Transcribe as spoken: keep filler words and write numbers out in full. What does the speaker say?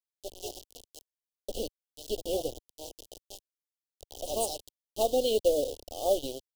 How many there are you?